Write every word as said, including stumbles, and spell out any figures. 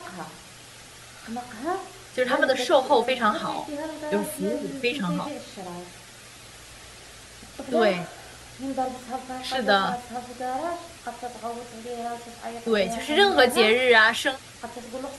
就是他们的售后非常好，就是服务非常好。对，是的，对，就是任何节日啊，生。